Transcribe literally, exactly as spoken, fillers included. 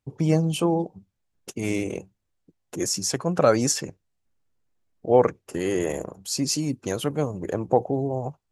Pienso que, que sí se contradice, porque sí, sí, pienso que es un poco